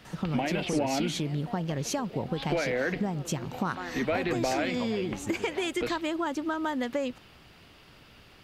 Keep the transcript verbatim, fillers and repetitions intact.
后呢，就会有吸食迷幻药的效果，会开始乱讲话。但是，对，这咖啡话就慢慢的被